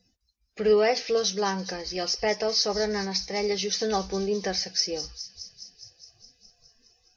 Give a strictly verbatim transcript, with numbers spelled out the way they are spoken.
Produeix flors blanques i els pètals s'obren en estrella just en el punt d'intersecció.